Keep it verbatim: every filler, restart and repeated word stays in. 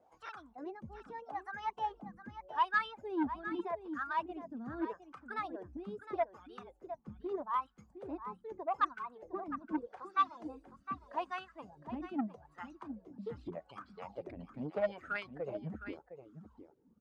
梅の交渉に臨む予定。海湾 エフ にコンビシャって考えてる人が多いです。国内の水好きだとあり得る。冬の場合、生徒するとどこの場にいるのか海外 エフ は海外 エフ は辛い。必死だってなんだかね。海外 エフ くらいよくよくらいよくよ。